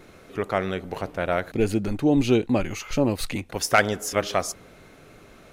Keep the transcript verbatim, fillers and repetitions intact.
lokalnych bohaterach. Prezydent Łomży Mariusz Chrzanowski. Powstaniec warszawski.